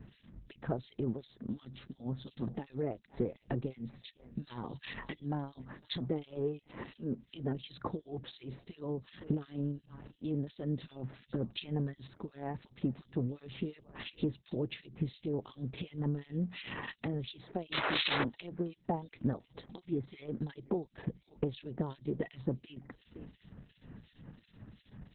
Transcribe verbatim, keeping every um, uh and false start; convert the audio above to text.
because it was much more sort of directed against Mao. And Mao today, you know, his corpse is still lying in the center of the Tiananmen Square for people to worship. His portrait is still on Tiananmen, and his face is on every banknote. Obviously, my book is regarded as a big